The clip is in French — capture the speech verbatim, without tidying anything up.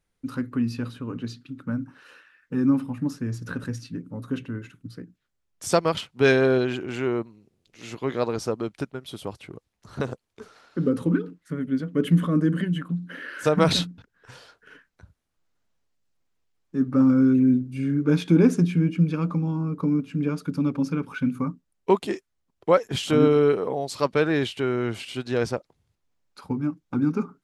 une track policière sur euh, Jesse Pinkman. Et non, franchement, c'est c'est très très stylé. En tout cas, je te, je te conseille. Ça marche. Ben, je, je, je regarderai ça. Ben, peut-être même ce soir, tu vois. Eh bah, trop bien, ça fait plaisir. Bah, tu me feras un débrief du coup. Ça marche. Et ben, euh, du... bah, je te laisse et tu, tu me diras comment, comment tu me diras ce que tu en as pensé la prochaine fois. Ok. Ouais, je À bien- te... on se rappelle et je te, je te dirai ça. Trop bien. À bientôt.